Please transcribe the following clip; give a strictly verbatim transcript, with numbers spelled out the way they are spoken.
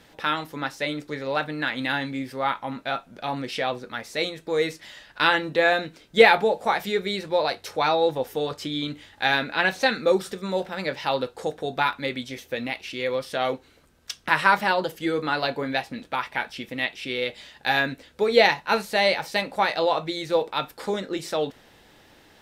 pound for my Sainsbury's, eleven ninety-nine these were at on, uh, on the shelves at my Sainsbury's. And um, yeah, I bought quite a few of these. I bought like twelve or fourteen, um, and I've sent most of them up. I think I've held a couple back maybe just for next year or so. I have held a few of my Lego investments back actually for next year. Um, but yeah, as I say, I've sent quite a lot of these up. I've currently sold